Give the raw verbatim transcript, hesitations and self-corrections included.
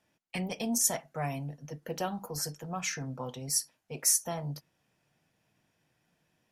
In the insect brain, the peduncles of the mushroom bodies extend.